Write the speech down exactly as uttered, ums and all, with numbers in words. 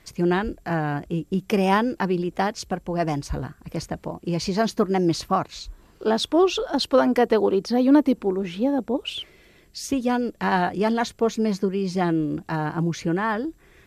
gestionant eh, i, i creant habilitats per poder vèncer-la, aquesta por. I així ens tornem més forts. Les pors es poden categoritzar? Hi ha una tipologia de pors? Sí, hi ha, eh, hi ha les pors més d'origen eh, emocional,